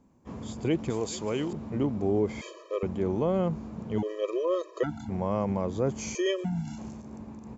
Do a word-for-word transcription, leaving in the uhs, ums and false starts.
Встретила свою любовь, родила и умерла как мама. Зачем?